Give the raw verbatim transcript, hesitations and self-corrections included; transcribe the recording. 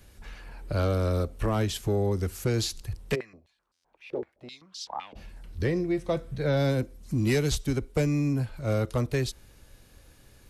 uh, prize for the first ten shop teams. Wow. Then we've got uh, nearest to the pin uh, contest.